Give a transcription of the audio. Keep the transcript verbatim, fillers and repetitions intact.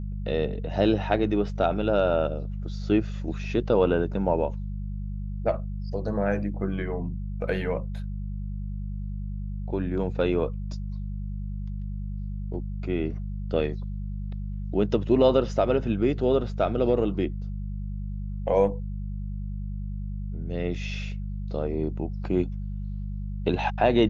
آه، هل الحاجة دي بستعملها في الصيف وفي الشتاء ولا الاتنين مع بعض؟ لا، استخدمها عادي كل يوم في أي وقت. كل يوم في أي وقت. أوكي. طيب، وأنت بتقول أقدر أستعملها في البيت وأقدر أستعملها بره البيت. اه. ماشي. طيب، أوكي. الحاجة